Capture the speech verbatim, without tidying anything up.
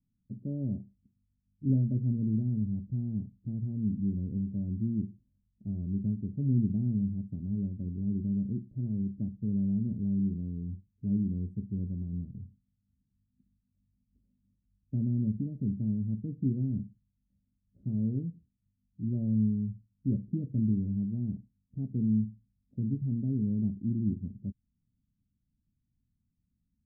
ก็ลองไปทำกันดูได้นะครับถ้าถ้าท่านอยู่ในองค์กรที่เอ่อมีการเก็บข้อมูลอยู่บ้างนะครับสามารถลองไปไล่ดูได้ว่าเอ้ยถ้าเราจับตัวเราแล้วเนี่ยเราอยู่ในเราอยู่ในสเกลประมาณไหนต่อมาเนี่ยที่น่าสนใจนะครับก็คือว่าเขาลองเปรียบเทียบกันดูนะครับว่าถ้าเป็นคนที่ทำได้อยู่ในระดับ Elite เนี่ยกับ